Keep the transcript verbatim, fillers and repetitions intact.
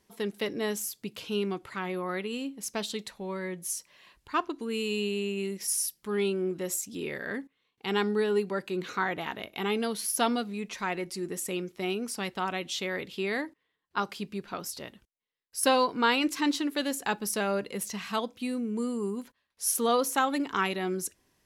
Health and fitness became a priority, especially towards probably spring this year. And I'm really working hard at it. And I know some of you try to do the same thing, so I thought I'd share it here. I'll keep you posted. So my intention for this episode is to help you move slow-selling items